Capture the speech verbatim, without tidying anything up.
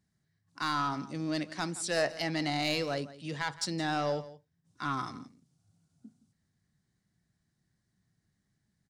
Um, and when it comes to M and A, like, you have to know, um,